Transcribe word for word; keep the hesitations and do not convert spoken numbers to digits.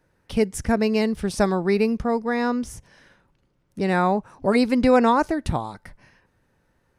kids coming in for summer reading programs, you know, or even do an author talk.